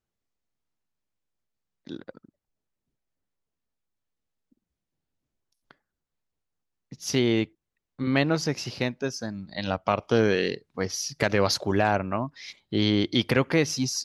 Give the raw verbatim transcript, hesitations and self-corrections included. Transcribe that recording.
Sí, menos exigentes en, en la parte de, pues, cardiovascular, ¿no? Y, y creo que sí,